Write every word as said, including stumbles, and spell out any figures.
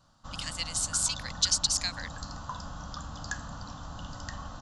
because it is a secret just discovered.